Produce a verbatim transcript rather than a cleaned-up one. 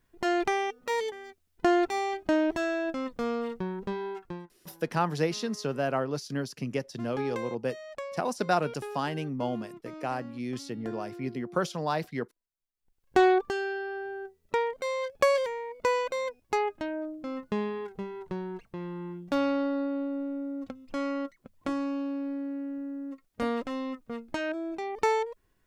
The conversation so that our listeners can get to know you a little bit. Tell us about a defining moment that God used in your life, either your personal life or your